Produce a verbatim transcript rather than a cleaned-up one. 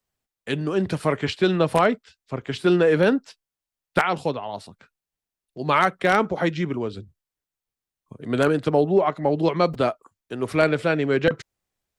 انه انت فركشت لنا فايت، فركشت لنا ايفنت، تعال خد على راسك ومعاك كامب وحيجيب الوزن. ما دام انت موضوعك موضوع مبدأ انه فلان فلاني ما جابش